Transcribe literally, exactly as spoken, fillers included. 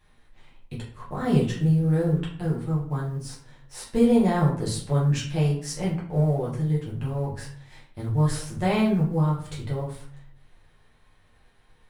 It quietly rolled over once, spilling out the sponge cakes and all the little dogs, and was then wafted off